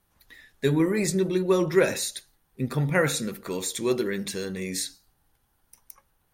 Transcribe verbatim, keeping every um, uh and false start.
They were reasonably well dressed, in comparison of course to other internees.